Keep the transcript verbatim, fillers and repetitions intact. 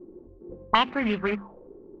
After you've reached